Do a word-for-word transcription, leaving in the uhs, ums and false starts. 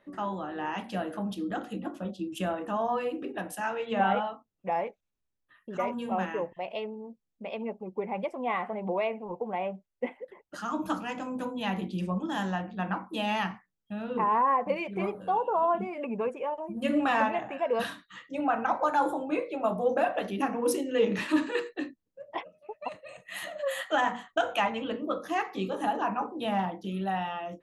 Câu gọi là trời không chịu đất thì đất phải chịu trời thôi, biết làm sao bây Đấy, giờ. đấy. Thì đấy, Không nhưng ờ, mà kiểu mẹ em mẹ em là người quyền hành nhất trong nhà, sau này bố em, xong cuối cùng là em. không, thật ra trong trong nhà thì chị vẫn là là là nóc nhà. Ừ. À, thế thì, Chị thế thì vẫn tốt thôi, thế thì đừng nói chị ơi. nhưng Thống mà nhất tí là được. nhưng mà nóc ở đâu không biết, nhưng mà vô bếp là chị thành ô xin liền. Là tất cả những lĩnh vực khác chị có thể là nóc nhà, chị là